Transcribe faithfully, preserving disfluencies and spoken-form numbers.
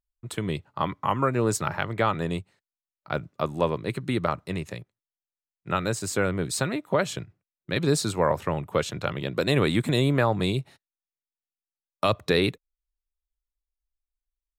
to me. I'm I'm ready to listen. I haven't gotten any. I'd, I'd love them. It could be about anything, not necessarily movies. Send me a question. Maybe this is where I'll throw in question time again. But anyway, you can email me update